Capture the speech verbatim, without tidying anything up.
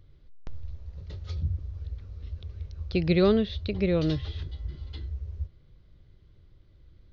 тигреныш тигреныш